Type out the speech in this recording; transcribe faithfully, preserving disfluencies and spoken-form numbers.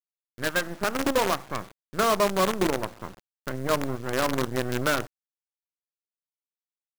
Nə vəzifənin qulu olarsan, nə adamların qulu olarsan. Sən yalnız və yalnız yenilməz